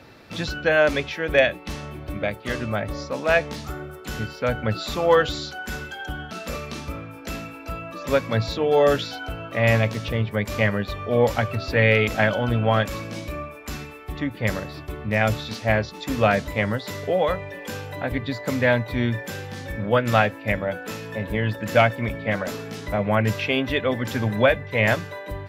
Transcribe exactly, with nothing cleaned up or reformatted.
just uh, make sure that I'm back here to my select. Okay, select my source. Select my source, and I can change my cameras, or I could say I only want two cameras. Now it just has two live cameras, or I could just come down to one live camera, and here's the document camera. If I want to change it over to the webcam,